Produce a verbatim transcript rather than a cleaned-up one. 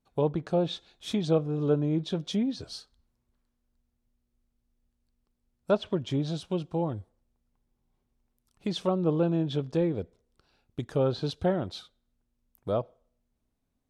Well, because she's of the lineage of Jesus. That's where Jesus was born. He's from the lineage of David because his parents, well,